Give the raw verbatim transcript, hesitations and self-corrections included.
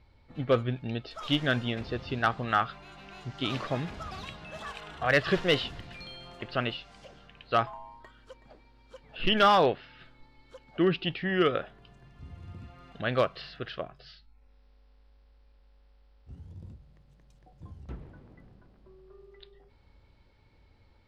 überwinden mit Gegnern, die uns jetzt hier nach und nach entgegenkommen. Aber der trifft mich. Gibt's doch nicht. So. Hinauf. Durch die Tür. Oh mein Gott, es wird schwarz.